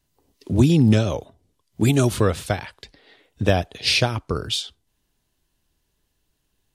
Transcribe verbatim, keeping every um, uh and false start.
we know, we know for a fact that shoppers